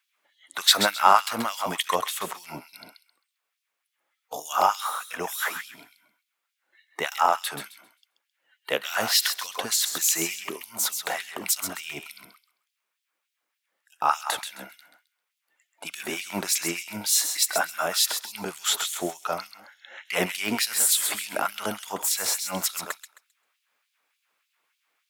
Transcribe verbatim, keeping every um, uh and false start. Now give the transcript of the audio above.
durch seinen Atem auch mit Gott verbunden. Ruach Elohim, der Atem, der Geist Gottes beseelt uns und hält uns am Leben. Atmen. Die Bewegung des Lebens ist ein meist unbewusster Vorgang, der im Gegensatz zu vielen anderen Prozessen in unserem